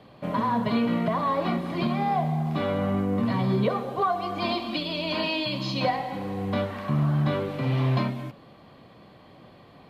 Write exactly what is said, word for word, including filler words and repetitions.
Облетает свет на любовь девичья.